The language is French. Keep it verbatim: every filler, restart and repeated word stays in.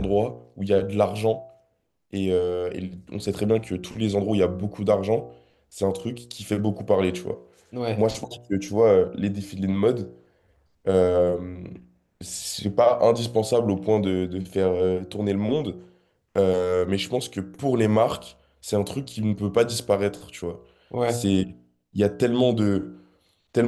endroits où il y a de l'argent. Et, euh, et on sait très bien que tous les endroits où il y a beaucoup d'argent, c'est un truc qui fait beaucoup parler, tu vois. Ouais. Moi, je pense que, tu vois, euh, les défilés de mode, euh, c'est pas indispensable au point de, de faire euh, tourner le monde. Euh, mais je pense que pour les marques, c'est un truc qui ne peut pas disparaître, tu vois. Ouais. C'est, il y a tellement de,